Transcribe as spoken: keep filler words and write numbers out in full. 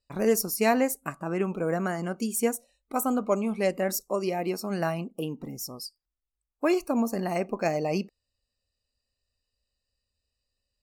redes sociales hasta ver un programa de noticias, pasando por newsletters o diarios online e impresos. Hoy estamos en la época de la hiper